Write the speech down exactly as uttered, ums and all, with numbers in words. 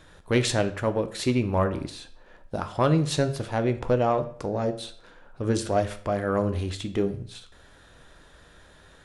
Grace had trouble exceeding Marty's, that haunting sense of having put out the lights of his life by her own hasty doings.